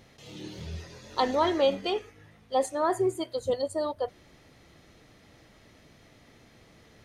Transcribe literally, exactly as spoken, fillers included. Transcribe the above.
Anualmente, las nuevas instituciones educativas